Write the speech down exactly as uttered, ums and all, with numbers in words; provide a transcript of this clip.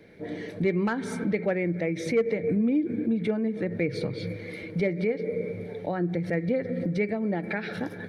de más de cuarenta y siete mil millones de pesos. Y ayer o antes de ayer llega una caja